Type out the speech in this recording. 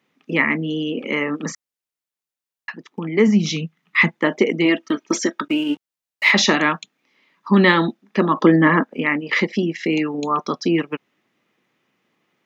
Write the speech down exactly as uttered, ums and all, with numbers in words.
يعني بتكون لزجة حتى تقدر تلتصق بالحشرة. هنا كما قلنا يعني خفيفة وتطير